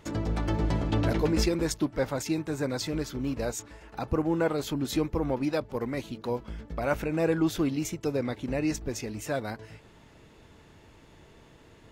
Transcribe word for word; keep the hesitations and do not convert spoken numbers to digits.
La Comisión de Estupefacientes de Naciones Unidas aprobó una resolución promovida por México para frenar el uso ilícito de maquinaria especializada